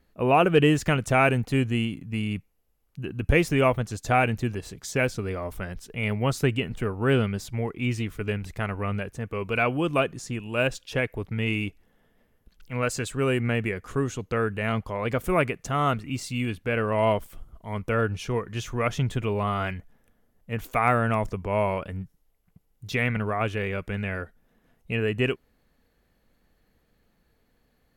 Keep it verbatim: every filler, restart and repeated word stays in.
a lot of it is kind of tied into the the the pace of the offense is tied into the success of the offense. And once they get into a rhythm, it's more easy for them to kind of run that tempo. But I would like to see less check with me unless it's really maybe a crucial third down call. Like I feel like at times E C U is better off on third and short, just rushing to the line and firing off the ball and jamming Rajay up in there. You know, they did it.